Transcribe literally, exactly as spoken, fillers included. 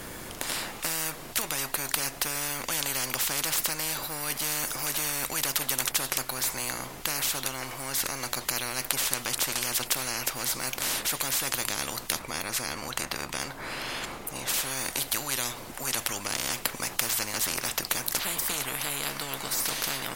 Próbáljuk őket olyan irányba fejleszteni, hogy, hogy újra tudjanak csatlakozni a társadalomhoz, annak akár a legkisebb egységéhez, a családhoz, mert sokan szegregálódtak már az elmúlt időben. És így újra, újra próbálják megkezdeni az életüket. Hány férőhelyen dolgoztok? Nagyon